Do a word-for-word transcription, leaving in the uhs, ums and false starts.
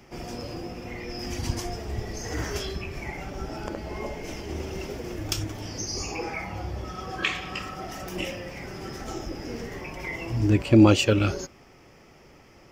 देखिए माशाल्लाह